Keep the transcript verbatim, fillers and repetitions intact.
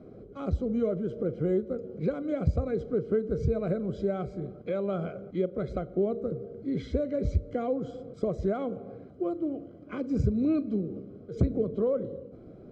Assumiu a vice-prefeita, já ameaçaram a ex-prefeita se ela renunciasse, ela ia prestar conta, e chega esse caos social quando há desmando sem controle.